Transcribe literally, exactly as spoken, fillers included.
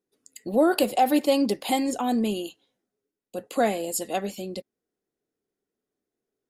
Work if everything depends on me, but pray as if everything depends